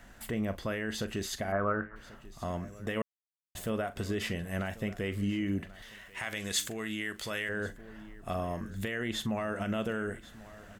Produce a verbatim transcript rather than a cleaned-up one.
a player such as Skylar, um, they were to fill that position, and I think they viewed having this four-year player, um, very smart, another